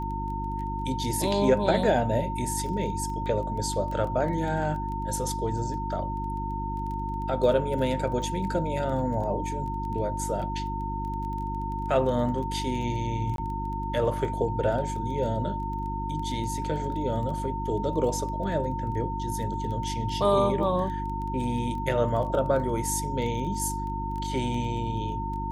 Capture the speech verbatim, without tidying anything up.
E disse uhum. que ia pagar, né, esse mês, porque ela começou a trabalhar, essas coisas e tal. Agora minha mãe acabou de me encaminhar um áudio do WhatsApp falando que ela foi cobrar a Juliana e disse que a Juliana foi toda grossa com ela, entendeu? Dizendo que não tinha dinheiro uhum. e ela mal trabalhou esse mês, que